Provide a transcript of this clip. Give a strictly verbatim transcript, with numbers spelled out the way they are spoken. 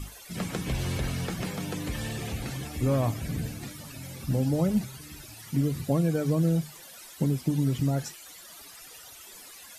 So. Moin Moin, liebe Freunde der Sonne und des guten Geschmacks.